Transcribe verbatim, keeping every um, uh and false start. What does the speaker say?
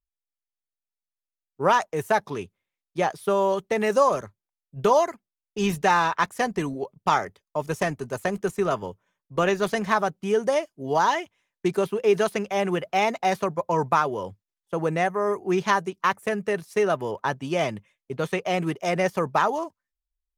Right, exactly. Yeah, so tenedor. Dor is the accented w- part of the sentence, the accented syllable, but it doesn't have a tilde. Why? Because it doesn't end with n, s, or, or vowel. So whenever we have the accented syllable at the end, it doesn't end with ns or vowel.